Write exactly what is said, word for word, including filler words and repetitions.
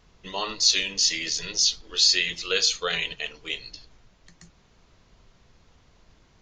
Monsoon seasons receive less rain and wind.